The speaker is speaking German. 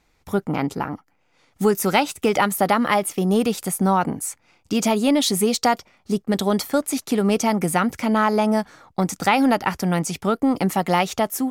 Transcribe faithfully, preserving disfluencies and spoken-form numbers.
Brücken entlang. Wohl zu Recht gilt Amsterdam als Venedig des Nordens. Die italienische Seestadt liegt mit rund vierzig Kilometern Gesamtkanallänge und dreihundertachtundneunzig Brücken im Vergleich dazu